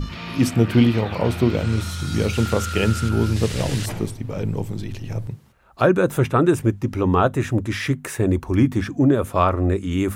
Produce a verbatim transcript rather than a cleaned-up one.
ist natürlich auch Ausdruck eines ja schon fast grenzenlosen Vertrauens, das die beiden offensichtlich hatten. Albert verstand es mit diplomatischem Geschick, seine politisch unerfahrene Ehefrau